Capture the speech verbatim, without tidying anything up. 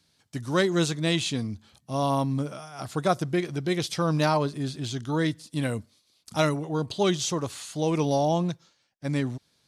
the Great Resignation. Um, I forgot the big, the biggest term now is, is, is a great, you know, I don't know, where employees sort of float along and they